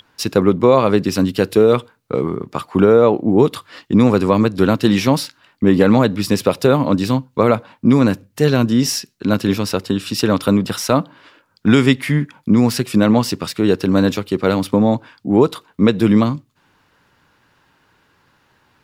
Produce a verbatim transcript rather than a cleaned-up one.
ces tableaux de bord avec des indicateurs euh, par couleur ou autres. Et nous, on va devoir mettre de l'intelligence, mais également être business partner en disant, voilà, nous, on a tel indice, l'intelligence artificielle est en train de nous dire ça. Le vécu, nous, on sait que finalement, c'est parce qu'il y a tel manager qui est pas là en ce moment ou autre. Mettre de l'humain.